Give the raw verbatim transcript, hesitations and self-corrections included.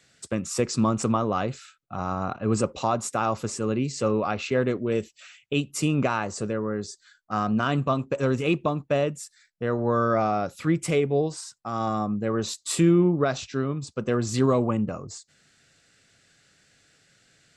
spent six months of my life. Uh, it was a pod style facility. So I shared it with eighteen guys. So there was um, nine bunk, there was eight bunk beds. There were uh, three tables. Um, there was two restrooms, but there was zero windows.